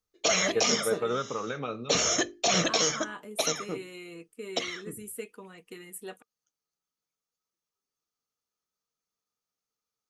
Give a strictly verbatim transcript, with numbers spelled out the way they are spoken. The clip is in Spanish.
Que te resuelve problemas, ¿no? Ajá, este, que les dice como de que si la